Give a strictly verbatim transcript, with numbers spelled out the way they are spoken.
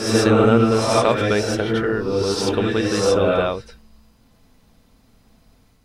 Sivananda SoftBank Center was completely sold out.